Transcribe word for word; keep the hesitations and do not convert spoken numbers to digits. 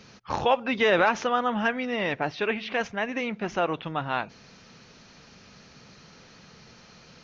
خب دیگه بحث منم همینه. پس چرا هیچ کس ندیده این پسر رو تو محل؟